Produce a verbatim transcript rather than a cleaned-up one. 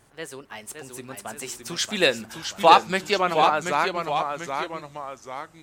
Version eins Punkt siebenundzwanzig zu spielen. Vorab möchte ich aber nochmal sagen,